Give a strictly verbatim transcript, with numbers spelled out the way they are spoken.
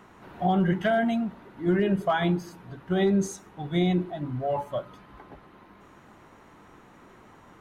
On returning, Urien finds the twins Owain and Morfudd.